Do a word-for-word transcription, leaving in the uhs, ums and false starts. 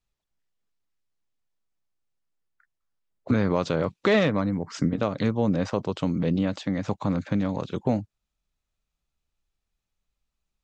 네, 맞아요. 꽤 많이 먹습니다. 일본에서도 좀 매니아층에 속하는 편이어가지고.